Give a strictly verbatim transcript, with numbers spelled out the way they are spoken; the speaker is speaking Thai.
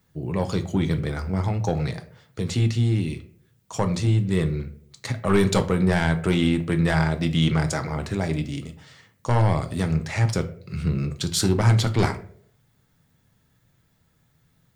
โอ้เราเคยคุยกันไปนะว่าฮ่องกงเนี่ยเป็นที่ที่คนที่เรียนเรียนจบปริญญาตรีปริญญาดีๆมาจากมหาวิทยาลัยดีๆเนี่ยก็ยังแทบจะจะซื้อบ้านสักหลัง